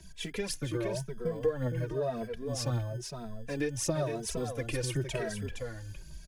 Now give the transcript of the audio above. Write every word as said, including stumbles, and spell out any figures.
She kissed the she girl, kissed the girl whom Bernard had loved in silence, and in silence was the kiss returned.